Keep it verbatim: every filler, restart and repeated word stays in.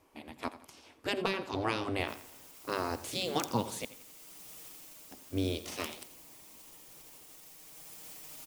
นะครับเพื่อนบ้านของเราเนี่ยที่งดออกเสียงมีไทย